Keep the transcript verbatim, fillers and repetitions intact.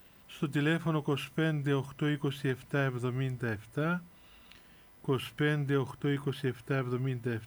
στο τηλέφωνο είκοσι πέντε οκτώ είκοσι επτά εβδομήντα επτά, είκοσι πέντε οκτώ είκοσι επτά εβδομήντα επτά.